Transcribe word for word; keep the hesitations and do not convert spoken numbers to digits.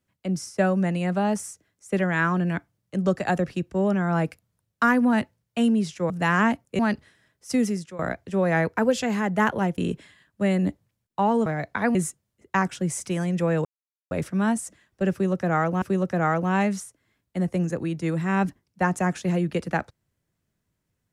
And so many of us sit around and, are, and look at other people and are like, I want Amy's joy of that. I want Susie's joy. joy. I, I wish I had that life. When all of our, I was actually stealing joy away from us. But if we look at our life, if we look at our lives and the things that we do have, that's actually how you get to that place.